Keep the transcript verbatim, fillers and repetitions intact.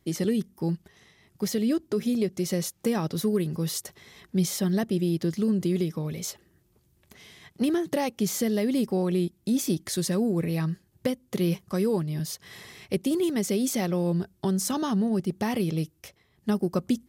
lõiku, kus oli juttu hiljutisest teadusuuringust, mis on läbi viidud Lundi ülikoolis. Nimelt rääkis selle ülikooli isiksuse uurija Petri Kajonius, et inimese iseloom on samamoodi pärilik nagu ka pikk